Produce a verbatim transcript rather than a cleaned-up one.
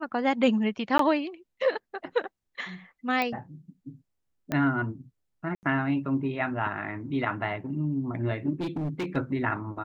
mà có gia đình rồi thì thôi. May. À, khác sao ấy, công ty em là đi làm về cũng mọi người cũng ít tích cực đi làm